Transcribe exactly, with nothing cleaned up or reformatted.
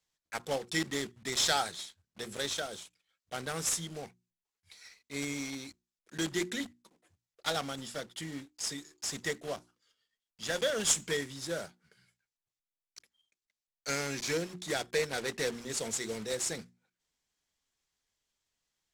apporter des, des charges, des vraies charges, pendant six mois. Et le déclic à la manufacture, c'était quoi? J'avais un superviseur, un jeune qui à peine avait terminé son secondaire cinq.